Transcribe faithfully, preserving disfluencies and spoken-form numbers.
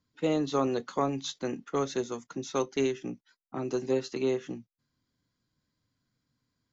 depends on the constant process of consultation and investigation.